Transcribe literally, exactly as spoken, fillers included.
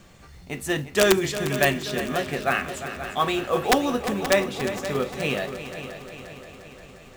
It's a Doge convention, look at that. I mean, of all the conventions to appear,